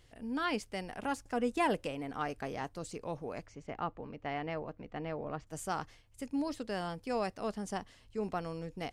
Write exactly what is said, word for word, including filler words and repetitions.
Naisten raskauden jälkeinen aika jää tosi ohueksi, se apu mitä ja neuvot, mitä neuvolasta saa. Sitten muistutetaan, että joo, että oothan sä jumpannut nyt ne